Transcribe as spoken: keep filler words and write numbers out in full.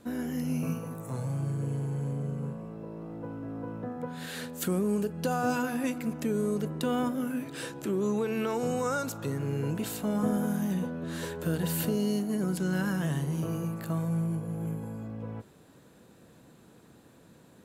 Through the dark and through the door, through where no one's been before, but it feels like home.